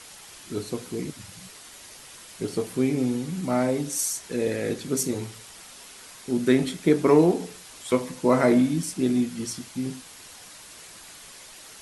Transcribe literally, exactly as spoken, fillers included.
Eu só fui. Eu só fui em um, mas, é, tipo assim, o dente quebrou, só ficou a raiz e ele disse que